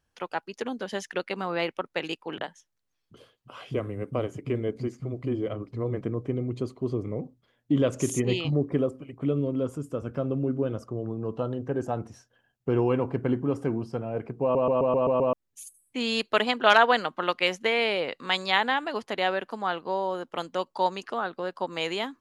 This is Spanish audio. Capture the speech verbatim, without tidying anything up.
otro capítulo, entonces creo que me voy a ir por películas. Ay, a mí me parece que Netflix como que ya últimamente no tiene muchas cosas, ¿no? Y las que tiene Sí. como que las películas no las está sacando muy buenas, como muy- no tan interesantes. Pero bueno, ¿qué películas te gustan? A ver qué pueda... Sí, por ejemplo, ahora bueno, por lo que es de mañana, me gustaría ver como algo de pronto cómico, algo de comedia.